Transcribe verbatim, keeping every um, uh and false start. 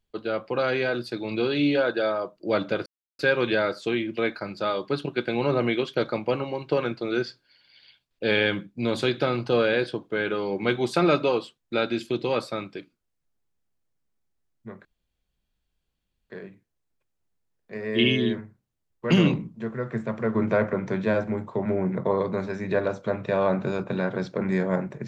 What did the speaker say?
Ya por ahí al segundo día, ya, o al tercero, ya estoy recansado, pues porque tengo unos amigos que acampan un montón, entonces eh, no soy tanto de eso, pero me gustan las dos, las disfruto bastante. Ok. Eh, Y bueno, yo creo que esta pregunta de pronto ya es muy común, o no sé si ya la has planteado antes o te la he respondido antes.